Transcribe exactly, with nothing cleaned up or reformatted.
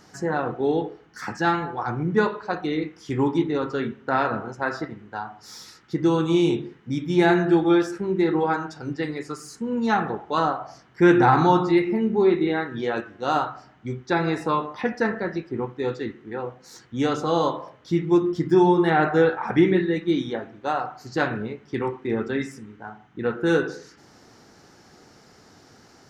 자세하고 가장 완벽하게 기록이 되어져 있다라는 사실입니다. 기드온이 미디안족을 상대로 한 전쟁에서 승리한 것과 그 나머지 행보에 대한 이야기가 육 장에서 팔 장까지 기록되어져 있고요. 이어서 기드온의 아들 아비멜렉의 이야기가 구 장에 기록되어져 있습니다. 이렇듯